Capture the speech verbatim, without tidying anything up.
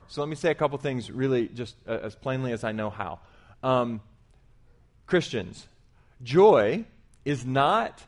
So let me say a couple things really just uh, as plainly as I know how. Um, Christians, joy is not